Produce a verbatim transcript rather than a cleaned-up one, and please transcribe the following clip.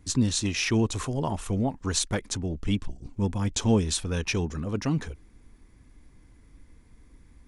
Business is sure to fall off, for what respectable people will buy toys for their children of a drunkard?